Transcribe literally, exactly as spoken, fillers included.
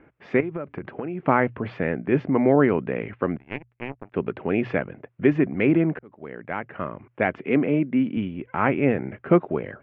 Save up to twenty-five percent this Memorial Day from the eighteenth until the twenty-seventh. Visit made in cookware dot com. That's M A D E I N cookware